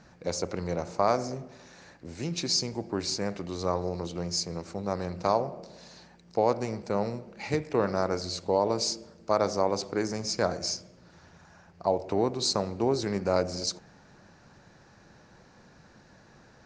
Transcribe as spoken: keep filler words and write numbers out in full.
Essa primeira fase, vinte e cinco por cento dos alunos do ensino fundamental podem, então, retornar às escolas para as aulas presenciais. Ao todo, são doze unidades escolares.